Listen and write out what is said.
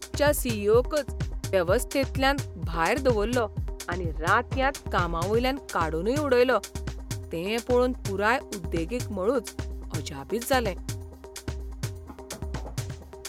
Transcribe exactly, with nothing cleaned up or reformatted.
च्या सी ई ओ कच वेवस्थेंतल्यान भायर दवरलो आनी रातयांत कामावयल्यान काडूनय उडयलो तें पळोवन पुराय उद्देगीक मळूच अजापीत जालें.